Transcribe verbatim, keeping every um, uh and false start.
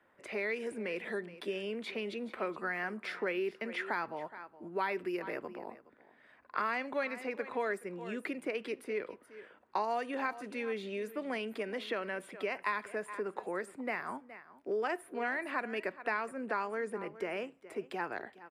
Terry has made her game-changing program, Trade and Travel, widely available. I'm going to take the course, and you can take it too. All you have to do is use the link in the show notes to get access to the course now. Let's learn how to make one thousand dollars in a day together.